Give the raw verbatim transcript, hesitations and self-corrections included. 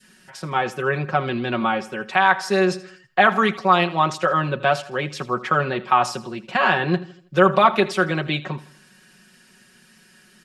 maximize their income and minimize their taxes. Every client wants to earn the best rates of return they possibly can. Their buckets are going to be completely